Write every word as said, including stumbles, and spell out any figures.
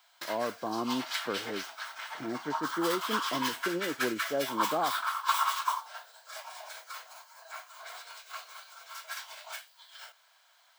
are bummed for his cancer situation. And the thing is, what he says in the doc,